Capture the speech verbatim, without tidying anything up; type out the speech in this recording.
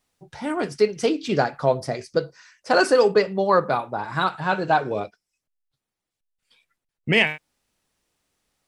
parents didn't teach you that context, but tell us a little bit more about that. How, how did that work? Man,